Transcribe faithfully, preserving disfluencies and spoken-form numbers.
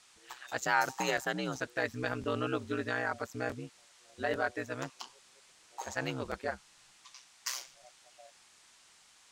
अच्छा आरती, ऐसा नहीं हो सकता इसमें हम दोनों लोग जुड़ जाएं आपस में अभी लाइव आते समय? ऐसा नहीं होगा क्या?